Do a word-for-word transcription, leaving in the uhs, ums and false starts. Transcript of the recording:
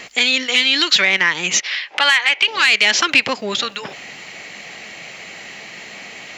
and it and it looks very nice but like I think right there are some people who also do